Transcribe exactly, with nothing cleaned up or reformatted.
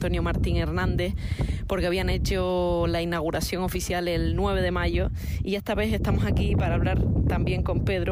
Antonio Martín Hernández, porque habían hecho la inauguración oficial el nueve de mayo, y esta vez estamos aquí para hablar también con Pedro